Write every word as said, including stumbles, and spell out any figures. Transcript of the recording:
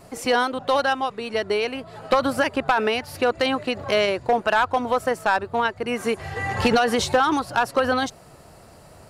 Iniciando toda a mobília dele, todos os equipamentos que eu tenho que é, comprar, como você sabe, com a crise que nós estamos, as coisas não estão